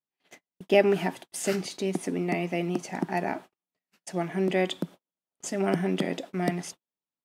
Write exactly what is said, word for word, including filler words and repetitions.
Again, we have percentages, so we know they need to add up to one hundred. So one hundred minus